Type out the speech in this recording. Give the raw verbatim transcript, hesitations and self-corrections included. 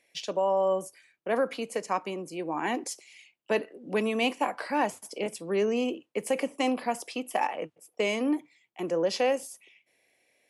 vegetables, whatever pizza toppings you want. But when you make that crust, it's really, it's like a thin crust pizza. It's thin and delicious.